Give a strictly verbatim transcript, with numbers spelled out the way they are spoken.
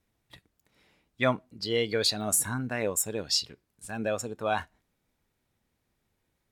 よん、自営業者の三大恐れを知る。三大恐れとは、